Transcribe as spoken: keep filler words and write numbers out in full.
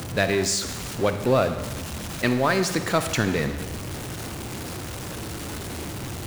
That is, what blood? And why is the cuff turned in?